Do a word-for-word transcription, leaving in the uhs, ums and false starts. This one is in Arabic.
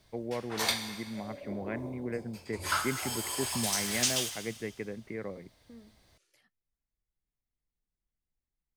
يتصوّر ولازم نجيب ما أعرفش مغني ولازم ت يمشي بطقوس معيّنة وحاجات زي كده، أنتِ إيه رأيِك؟ إمم.